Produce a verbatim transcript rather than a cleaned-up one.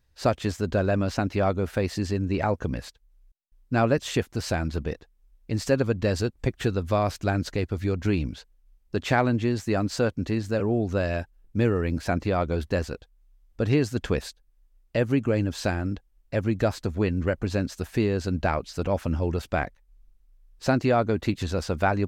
such is the dilemma Santiago faces in The Alchemist. Now let's shift the sands a bit. Instead of a desert, picture the vast landscape of your dreams. The challenges, the uncertainties, they're all there, mirroring Santiago's desert. But here's the twist. Every grain of sand, every gust of wind represents the fears and doubts that often hold us back. Santiago teaches us a valuable